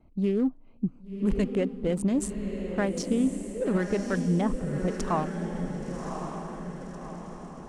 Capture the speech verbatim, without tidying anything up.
You? With a good business? Cried she. You were good for nothing but talk.